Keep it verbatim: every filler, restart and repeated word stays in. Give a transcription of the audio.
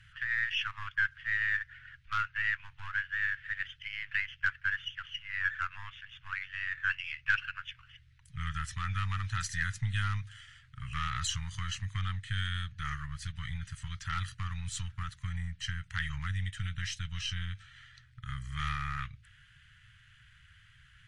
شهادت مرد مبارز فلسطین رئیس دفتر سیاسی حماس اسماعیل هنیه در خدمت شماست. ارادتمندم. منم تسلیت میگم و از شما خواهش میکنم که در رابطه با این اتفاق تلخ برامون صحبت کنید، چه پیامدی میتونه داشته باشه و